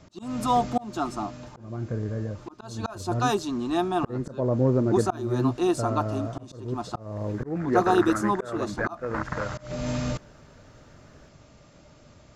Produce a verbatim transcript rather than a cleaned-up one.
人造ポンちゃんさん。私が社会人にねんめの夏、ごさい上の A さんが転勤してきました。お互い別の部署でしたが